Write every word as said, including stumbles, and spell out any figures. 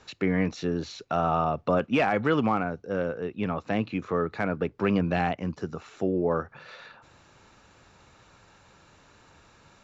experiences. Uh, but yeah, I really want to, uh, you know, thank you for kind of like bringing that into the fore.